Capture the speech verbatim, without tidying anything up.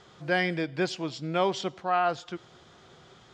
That this was no surprise to